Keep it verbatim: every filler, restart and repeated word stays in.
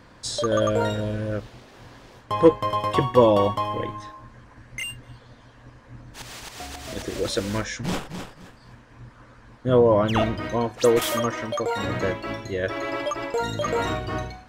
It's, uh, Pokeball. Wait. If it was a mushroom. No, well, I mean, one of those mushroom Pokemon that, yeah.